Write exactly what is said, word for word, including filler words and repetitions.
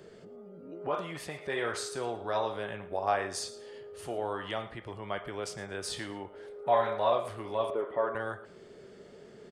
whether you think they are still relevant and wise for young people who might be listening to this, who are in love, who love their partner,